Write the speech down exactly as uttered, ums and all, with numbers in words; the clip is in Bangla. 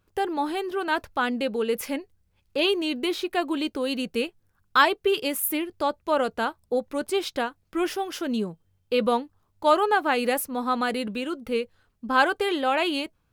ডাক্তার মহেন্দ্রনাথ পাণ্ডে বলেছেন, এই নির্দেশিকাগুলি তৈরিতে আইপিএসসির তৎপরতা ও প্রচেষ্টা প্রশংসনীয় এবং করোনাভাইরাস মহামারীর বিরুদ্ধে ভারতের লড়াইয়ে